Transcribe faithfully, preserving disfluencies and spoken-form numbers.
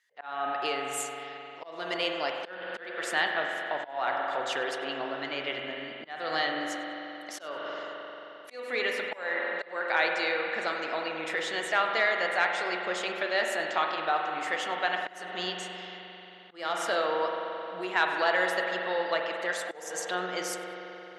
um, is eliminating like thirty percent of, of all agriculture is being eliminated in the Netherlands. So feel free to support the work I do, because I'm the only nutritionist out there that's actually pushing for this and talking about the nutritional benefits of meat. We also, we have letters that people, like if their school system is